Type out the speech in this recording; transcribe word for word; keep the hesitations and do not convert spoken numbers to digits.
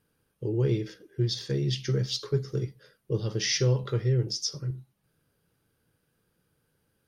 A wave whose phase drifts quickly will have a short coherence time.